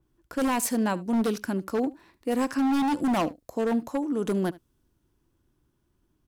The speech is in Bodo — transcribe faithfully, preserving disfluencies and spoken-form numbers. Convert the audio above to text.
खोला सोनाब बुन्देलखंडखौ देरहाखांनायनि उनाव खरंखौ लुदोंमोन।